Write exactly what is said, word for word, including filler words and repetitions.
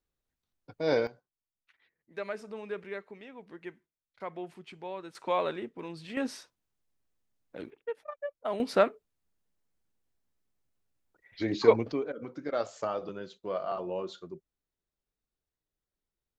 É. Ainda mais todo mundo ia brigar comigo, porque acabou o futebol da escola ali por uns dias. Aí eu ia falar, não, sabe? E Gente, é co- muito, é muito engraçado, né? Tipo, a, a lógica do